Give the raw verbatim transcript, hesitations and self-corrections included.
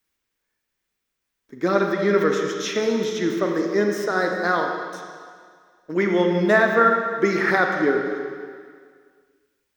The God of the universe who's changed you from the inside out. We will never be happier